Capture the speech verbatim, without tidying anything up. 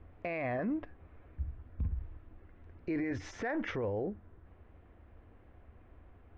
and it is central